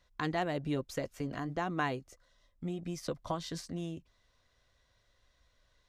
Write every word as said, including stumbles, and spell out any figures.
And that might be upsetting, and that might maybe subconsciously